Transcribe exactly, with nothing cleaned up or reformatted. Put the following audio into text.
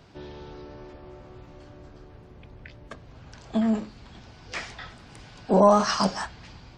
嗯，我好了。